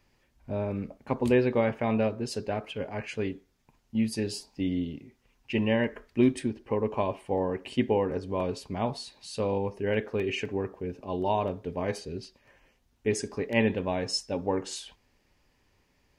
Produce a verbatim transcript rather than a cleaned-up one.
Um, a couple days ago I found out this adapter actually uses the generic Bluetooth protocol for keyboard as well as mouse, so theoretically it should work with a lot of devices, basically any device that works